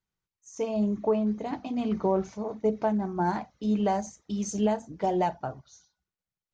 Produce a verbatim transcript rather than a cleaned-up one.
Se encuentra en el Golfo de Panamá y las Islas Galápagos.